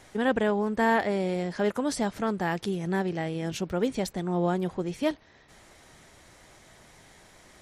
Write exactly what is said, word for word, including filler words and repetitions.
Primera pregunta, eh, Javier, ¿cómo se afronta aquí en Ávila y en su provincia este nuevo año judicial?